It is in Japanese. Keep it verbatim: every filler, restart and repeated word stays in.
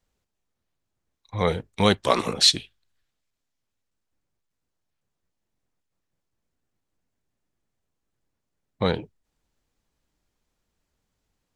はい。ワイパーの話。はい。